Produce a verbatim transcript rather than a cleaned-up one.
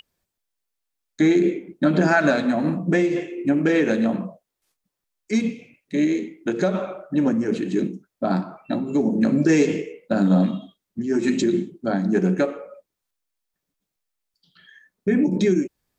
Cái nhóm thứ hai là nhóm B. Nhóm B là nhóm ít cái đợt cấp nhưng mà nhiều triệu chứng, và nhóm cuối cùng nhóm D là nhóm nhiều triệu chứng và nhiều đợt cấp. Với mục tiêu